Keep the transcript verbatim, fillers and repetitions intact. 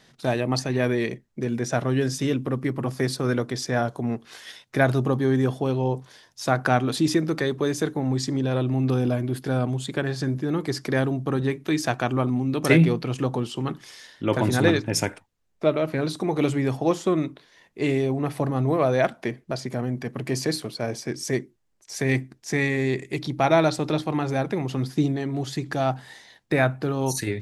O sea, ya más allá de, del desarrollo en sí, el propio proceso de lo que sea, como crear tu propio videojuego, sacarlo. Sí, siento que ahí puede ser como muy similar al mundo de la industria de la música en ese sentido, ¿no? Que es crear un proyecto y sacarlo al mundo para que Sí, otros lo consuman. lo Que al final consuman, es, exacto. claro, al final es como que los videojuegos son eh, una forma nueva de arte, básicamente, porque es eso, o sea, se, se, se, se equipara a las otras formas de arte, como son cine, música, teatro, Sí,